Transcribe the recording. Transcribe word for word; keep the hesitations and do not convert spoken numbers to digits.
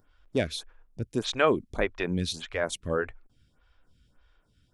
"Yes, but this note," piped in Missus Gaspard.